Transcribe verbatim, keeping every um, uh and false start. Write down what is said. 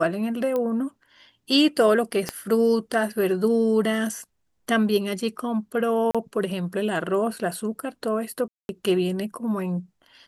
igual en el de uno. Y todo lo que es frutas, verduras. También allí compro, por ejemplo, el arroz, el azúcar, todo esto que que viene como en